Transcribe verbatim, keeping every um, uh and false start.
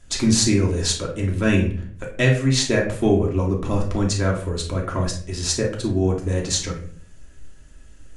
to conceal this, but in vain, for every step forward along the path pointed out for us by Christ is a step toward their destruction.